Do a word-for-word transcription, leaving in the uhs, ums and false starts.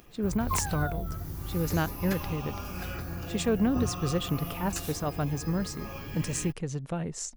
She was not startled. She was not irritated. She showed no disposition to cast herself on his mercy and to seek his advice.